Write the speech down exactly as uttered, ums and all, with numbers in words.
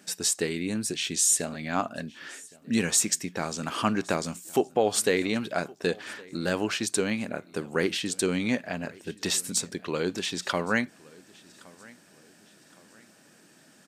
the stadiums that she's selling out, and you know, sixty thousand, one hundred thousand football stadiums at the level she's doing it, at the rate she's doing it, and at the distance of the globe that she's covering.